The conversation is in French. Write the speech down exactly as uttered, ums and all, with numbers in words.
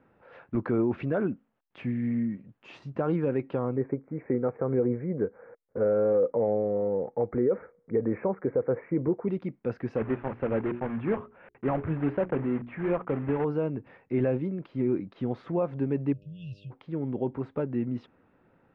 Donc euh, au final, tu, tu, si tu arrives avec un effectif et une infirmerie vide euh, en, en play-off, il y a des chances que ça fasse chier beaucoup d'équipes parce que ça, défend, ça va défendre dur. Et en plus de ça, tu as des tueurs comme DeRozan et Lavine qui, qui ont soif de mettre des points et sur qui on ne repose pas des missions